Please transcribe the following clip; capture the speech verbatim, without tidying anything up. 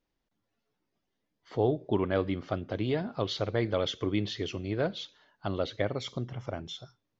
Fou coronel d'infanteria al servei de les Províncies Unides en les guerres contra França.